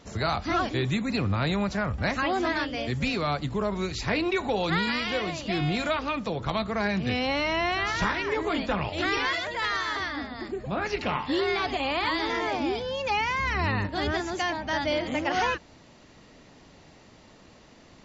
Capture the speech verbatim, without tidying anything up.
ですが、はい、えー、ディーブイディー の内容が違うのね。はい、そうなんです。 B はイコラブ社員旅行にせんじゅういち三浦半島鎌倉編で社員旅行行ったの。行きました。マジか。みんなで。いいね。すごい楽しかったです。だから